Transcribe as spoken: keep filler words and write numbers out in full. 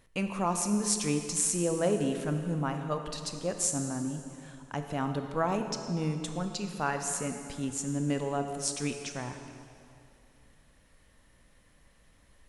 In crossing the street to see a lady from whom I hoped to get some money, I found a bright new twenty-five cent piece in the middle of the street track.